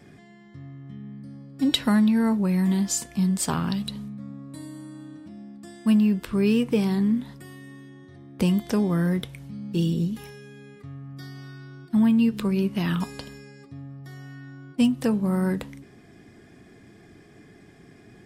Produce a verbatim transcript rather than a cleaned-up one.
and turn your awareness inside. When you breathe in, think the word be. And when you breathe out, think the word